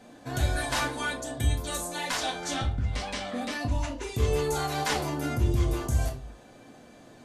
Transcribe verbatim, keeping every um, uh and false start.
Everyone want to be just like Chop Chop.